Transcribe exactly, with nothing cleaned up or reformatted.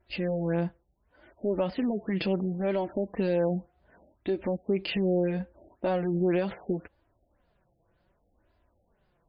que euh, ça fait partie de la culture du viol en fait euh, de penser que euh, ben, le violeur c'est